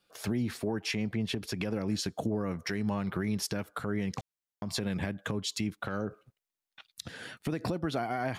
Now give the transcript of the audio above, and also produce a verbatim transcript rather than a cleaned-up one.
three, four championships together, at least a core of Draymond Green, Steph Curry, and Thompson, and head coach Steve Kerr. For the Clippers, I,